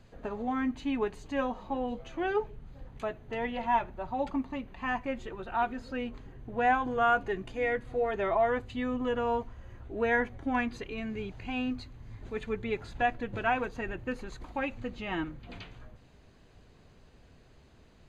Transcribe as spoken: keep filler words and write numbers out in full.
The warranty would still hold true, but there you have it, the whole complete package. It was obviously well loved and cared for. There are a few little wear points in the paint, which would be expected, but I would say that this is quite the gem.